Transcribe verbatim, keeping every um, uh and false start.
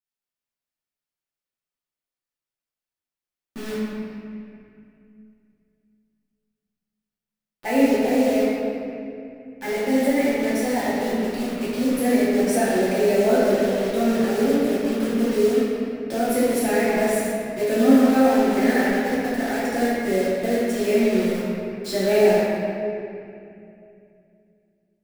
ايوه ايوه، على كده زنقت نفسها اكيد اكيد اكيد زنقت نفسها، لكن لو واخدة الموضوع من اوله كانت ممكن كل يوم تقعد ست ساعات بس. لكن هو طبعا انا قعدت قعدت تلات تلات ايام شغالة.